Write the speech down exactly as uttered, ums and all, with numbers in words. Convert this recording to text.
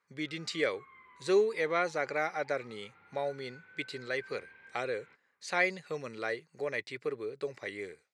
बिदिन्थियाव, जौ एबा जाग्रा आदारनि मावमिन बिथिनलाइफोर आरो साइन होमोनलाइ गनायथिफोरबो दंफायो।